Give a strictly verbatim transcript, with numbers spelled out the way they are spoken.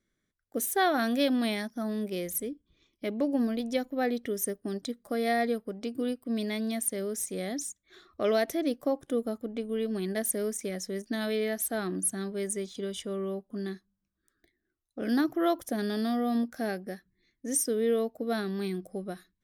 Ku ssaawa ng'emu ey'akawungeezi, ebbugumu lijja kuba lituuse ku ntikko yaalyo ku diguli kkumi na nnya Celsius, olwo ate likka okutuuka ku diguli mwenda Celsius we zinaabeerera ssaawa musanvu ez'ekiro ky'Olwokuna. Olunaku lw'okutaano n'Olwomukaaga zisuubirwa okubaamu enkuba.